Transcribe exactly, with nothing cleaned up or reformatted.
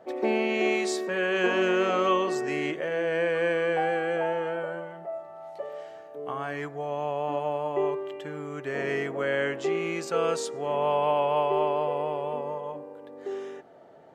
Peace fills the air. I walked today where Jesus walked.